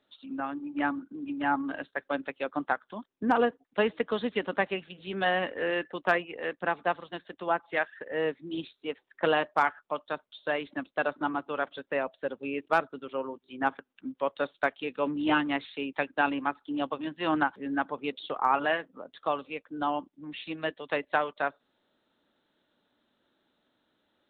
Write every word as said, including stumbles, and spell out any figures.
no nie miałam, nie miałam, że tak powiem, takiego kontaktu. No ale to jest tylko życie, to tak jak widzimy tutaj, prawda, w różnych sytuacjach w mieście, w sklepach, podczas przejść, na przykład teraz na Mazurach, przez to ja obserwuję, jest bardzo dużo ludzi, nawet podczas takiego mijania się i tak dalej, maski nie obowiązują na, na powietrzu, ale aczkolwiek no musimy tutaj cały czas